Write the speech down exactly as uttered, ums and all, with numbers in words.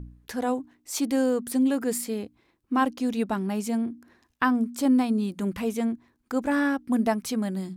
बोथोराव सिदोबजों लोगोसे मारक्युरि बांनायजों, आं चेन्नाईनि दुंथाइजों गोब्राब मोन्दांथि मोनो।